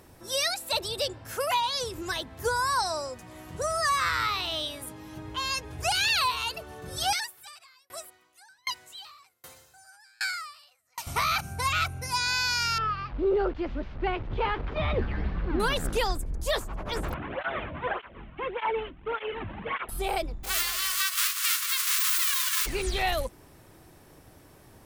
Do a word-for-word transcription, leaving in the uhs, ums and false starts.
You said you didn't crave my gold! Lies! And then you said I was gorgeous! Lies! No disrespect, Captain! My skills just as as any great assassin can do!